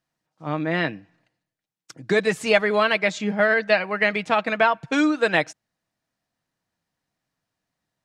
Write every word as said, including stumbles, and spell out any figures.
Amen. Good to see everyone. I guess you heard that we're going to be talking about poo the next